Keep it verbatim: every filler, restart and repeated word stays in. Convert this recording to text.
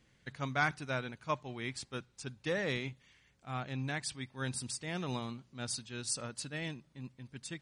I come back to that in a couple weeks, but today uh, and next week we're in some standalone messages. Uh, today in, in, in particular,